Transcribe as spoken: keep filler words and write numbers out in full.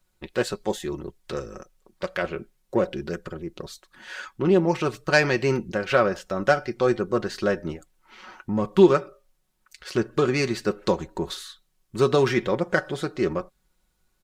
И те са по-силни от, да кажем, което и да е правителство. Но ние може да правим един държавен стандарт и той да бъде следния. Матура след първи или след втори курс. Задължително, както са тия